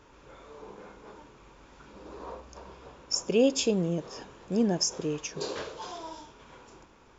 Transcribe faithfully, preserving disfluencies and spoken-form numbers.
встречи нет ни навстречу